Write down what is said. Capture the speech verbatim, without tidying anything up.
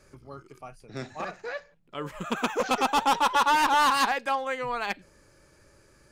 It worked if I said what? I don't think it would.